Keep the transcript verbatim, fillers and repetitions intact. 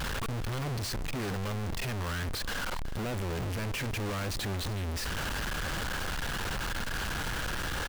whose head disappeared among the tamaracks, Leverett ventured to rise to his knees.